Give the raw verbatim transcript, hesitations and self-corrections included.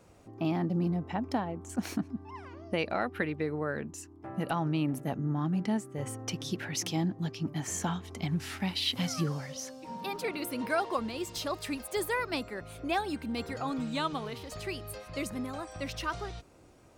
And aminopeptides. They are pretty big words. It all means that Mommy does this to keep her skin looking as soft and fresh as yours. Introducing Girl Gourmet's Chill Treats Dessert Maker. Now you can make your own yummalicious treats. There's vanilla, there's chocolate,